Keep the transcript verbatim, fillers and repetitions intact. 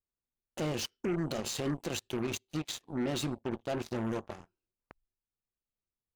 És un dels centres turístics més importants d'Europa.